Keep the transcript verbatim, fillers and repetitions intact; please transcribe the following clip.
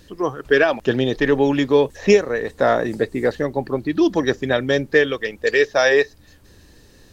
Nosotros esperamos que el Ministerio Público cierre esta investigación con prontitud, porque finalmente lo que interesa es